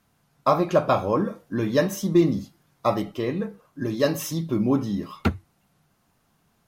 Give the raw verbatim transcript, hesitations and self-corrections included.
Avec la parole, le yansi bénit ; avec elle, le yansi peut maudire.